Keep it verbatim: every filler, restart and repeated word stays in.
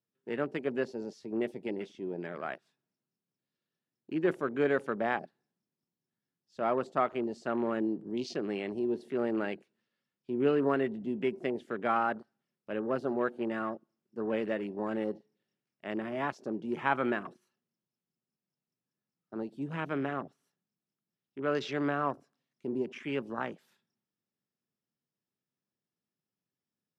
They don't think of this as a significant issue in their life, either for good or for bad. So I was talking to someone recently, and he was feeling like he really wanted to do big things for God, but it wasn't working out the way that he wanted. And I asked him, do you have a mouth? I'm like, you have a mouth. You realize your mouth can be a tree of life.